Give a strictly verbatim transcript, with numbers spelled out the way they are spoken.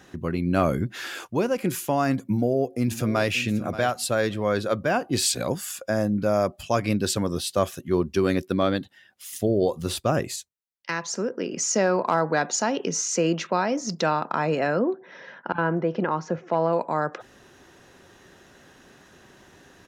everybody know where they can find more information, more information. about Sageways, about yourself, and uh, plug into some of the stuff that you're doing at the moment for the space. Absolutely. So our website is sagewise dot io. Um, they can also follow our